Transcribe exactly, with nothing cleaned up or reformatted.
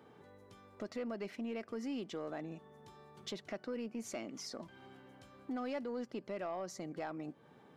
Potremmo definire così i giovani, cercatori di senso. Noi adulti però sembriamo